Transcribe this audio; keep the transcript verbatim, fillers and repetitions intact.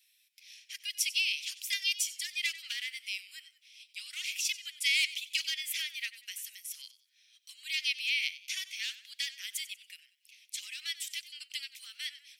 학교 측이 협상의 진전이라고 말하는 내용은 여러 핵심 문제에 비껴가는 사안이라고 맞서면서 업무량에 비해 타 대학보다 낮은 임금, 저렴한 주택 공급 등을 포함한